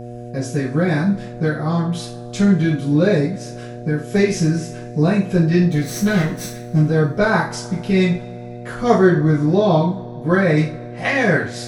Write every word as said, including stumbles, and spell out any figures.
As they ran, their arms turned into legs, their faces lengthened into snouts, and their backs became covered with long gray hairs.